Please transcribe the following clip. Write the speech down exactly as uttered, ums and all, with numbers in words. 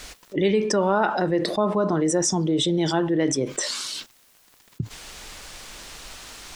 L'électorat avait trois voix dans les assemblées générales de la Diète.